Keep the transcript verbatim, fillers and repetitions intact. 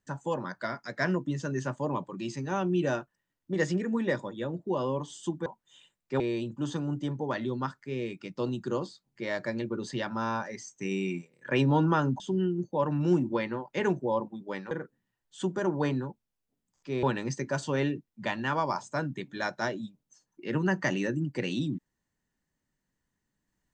esa forma. Acá, acá no piensan de esa forma, porque dicen, ah, mira, mira, sin ir muy lejos, ya un jugador súper, que incluso en un tiempo valió más que, que Toni Kroos, que acá en el Perú se llama este, Raymond Manco, es un jugador muy bueno, era un jugador muy bueno, súper bueno, que bueno, en este caso él ganaba bastante plata y era una calidad increíble.